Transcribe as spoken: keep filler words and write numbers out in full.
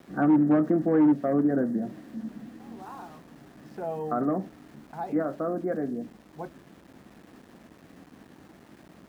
I'm working for in Saudi Arabia. Oh, wow. So... Hello? Hi. Yeah, Saudi Arabia. What?